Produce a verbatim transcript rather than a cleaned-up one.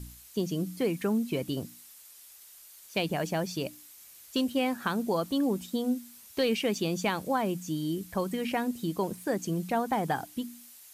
进行最终决定。下一条消息，今天韩国兵务厅对涉嫌向外籍投资商提供色情招待的